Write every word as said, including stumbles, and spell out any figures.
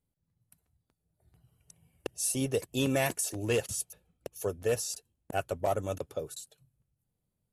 See the Emacs Lisp for this at the bottom of the post.